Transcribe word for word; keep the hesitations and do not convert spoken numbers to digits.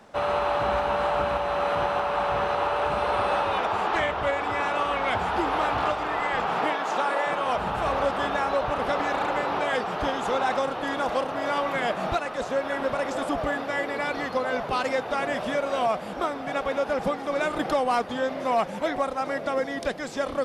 La cortina formidable para que se eleve, para que se suspenda en el área y con el parietano izquierdo mande la pelota al fondo del arco, batiendo el guardameta Benítez, que se arrojó